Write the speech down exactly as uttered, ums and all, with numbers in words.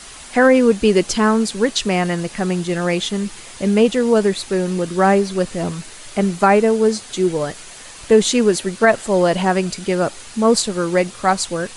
Harry would be the town's rich man in the coming generation, and Major Witherspoon would rise with him, and Vida was jubilant, though she was regretful at having to give up most of her Red Cross work.